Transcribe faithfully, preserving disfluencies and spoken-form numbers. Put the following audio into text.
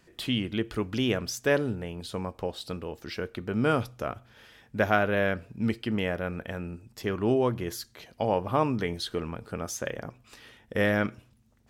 tydlig problemställning som aposteln då försöker bemöta. Det här är mycket mer en, en teologisk avhandling skulle man kunna säga. Eh,